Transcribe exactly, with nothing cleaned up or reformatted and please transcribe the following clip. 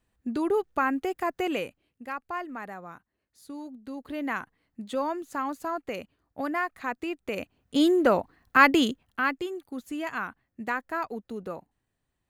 ᱫᱩᱲᱩᱵ ᱯᱟᱱᱛᱮ ᱠᱟᱛᱮᱞᱮ ᱜᱟᱯᱟᱞ ᱢᱟᱨᱟᱣᱟ ᱥᱩᱠ ᱫᱩᱠ ᱨᱮᱱᱟᱜ ᱡᱚᱢ ᱥᱟᱣ ᱥᱟᱣᱛᱮ ᱚᱱᱟ ᱠᱷᱟᱹᱛᱤᱨ ᱛᱮ ᱤᱧ ᱫᱚ ᱟᱹᱰᱤ ᱟᱸᱴᱤᱧ ᱠᱩᱥᱤᱭᱟᱜᱼᱟ ᱫᱟᱠᱟ ᱩᱛᱩ ᱫᱚ᱾